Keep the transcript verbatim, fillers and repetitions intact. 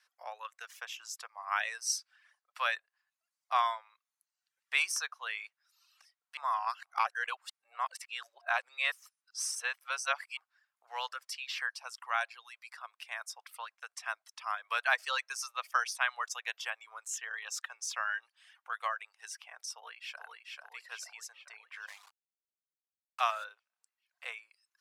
all of the fish's demise, but um, basically, World of T-Shirts has gradually become canceled for like the tenth time, but I feel like this is the first time where it's like a genuine, serious concern regarding his cancellation because he's endangering uh, a